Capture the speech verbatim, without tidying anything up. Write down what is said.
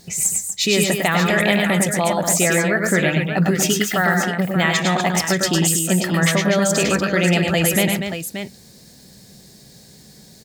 She is the founder and principal of Sierra Recruiting, a boutique firm with national expertise in commercial real estate recruiting and placement,